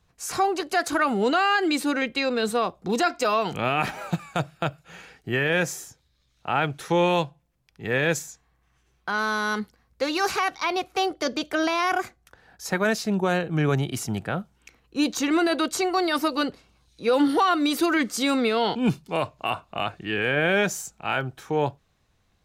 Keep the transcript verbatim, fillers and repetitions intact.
성직자처럼 온화한 미소를 띄우면서 무작정. 아, yes, I'm too. Yes. Um, do you have anything to declare? 세관에 신고할 물건이 있습니까? 이 질문에도 친구 녀석은 염화한 미소를 지으며 음, 아, 아, 아, yes, I'm too.